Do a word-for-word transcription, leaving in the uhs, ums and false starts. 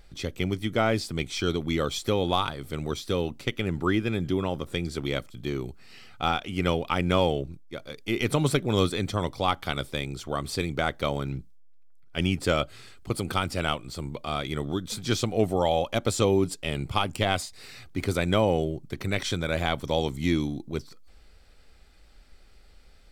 check in with you guys to make sure that we are still alive and we're still kicking and breathing and doing all the things that we have to do. Uh, you know, I know it's almost like one of those internal clock kind of things where I'm sitting back going, I need to put some content out and some, uh, you know, just some overall episodes and podcasts, because I know the connection that I have with all of you with